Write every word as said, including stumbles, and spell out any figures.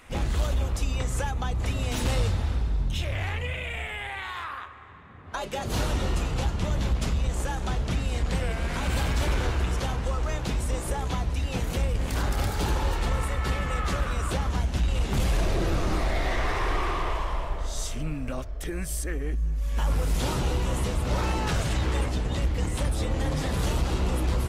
Got loyalty inside my D N A. Kenny! I got loyalty, got loyalty inside my D N A. I got general peace, got war and peace inside my D N A. I got power, poison, pain, and joy inside my D N A. Shinra Tensei. I was born with this is why I see that you live conception that you're